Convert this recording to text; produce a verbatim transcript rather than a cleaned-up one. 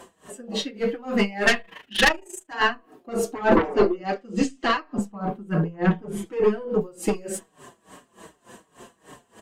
Sanduicheria Primavera já está com as portas abertas, está com as portas abertas, esperando vocês